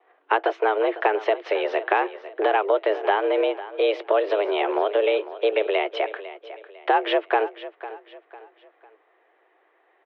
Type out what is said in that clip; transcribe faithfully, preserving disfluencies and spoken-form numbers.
От основных концепций языка до работы с данными и использования модулей и библиотек. Также в кон...